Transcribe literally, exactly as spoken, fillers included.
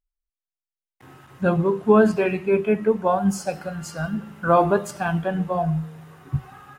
The book was dedicated to Baum's second son, Robert Stanton Baum.